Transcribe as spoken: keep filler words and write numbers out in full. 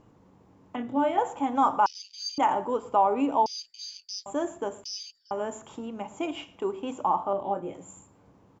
Employers cannot but that a good story offers the seller's key message to his or her audience.